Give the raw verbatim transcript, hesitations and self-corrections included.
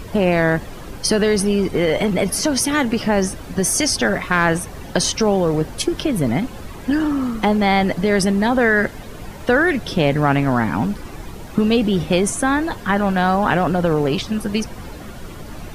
hair. So there's these, uh, and it's so sad because the sister has a stroller with two kids in it. And then there's another third kid running around who may be his son. I don't know. I don't know the relations of these